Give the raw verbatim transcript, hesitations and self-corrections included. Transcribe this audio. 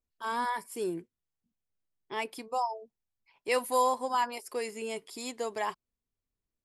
Ah, sim. Ai, que bom. Eu vou arrumar minhas coisinhas aqui, dobrar.